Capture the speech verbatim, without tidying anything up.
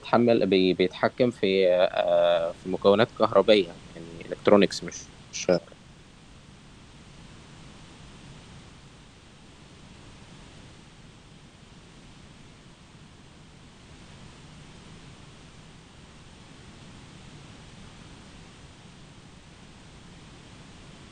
بيتحمل بي بيتحكم في آه في مكونات كهربائية، يعني الكترونكس مش مش